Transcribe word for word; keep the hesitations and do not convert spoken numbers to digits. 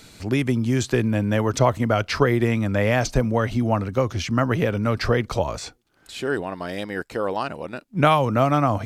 leaving Houston, and they were talking about trading, and they asked him where he wanted to go because you remember he had a no trade clause. Sure, he wanted Miami or Carolina, wasn't it? No, no, no, no.